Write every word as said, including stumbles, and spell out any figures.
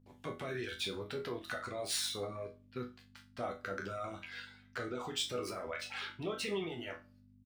Поверьте, вот это вот как раз так, когда, когда хочется разорвать. Но, тем не менее,